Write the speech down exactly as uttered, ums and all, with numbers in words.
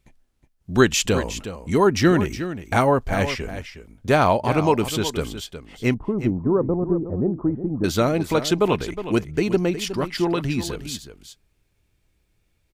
Bridgestone, Bridgestone. Your, journey, Your journey, our passion. Our passion. Dow, Dow Automotive, Automotive Systems, Systems. Improving, Improving durability, durability and increasing design, design flexibility, flexibility with Betamate structural, structural adhesives. adhesives.